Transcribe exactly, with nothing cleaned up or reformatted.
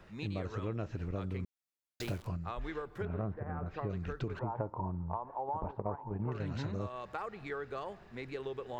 en Barcelona celebrando con una gran celebración litúrgica con la pastoral juvenil en la Sagrada.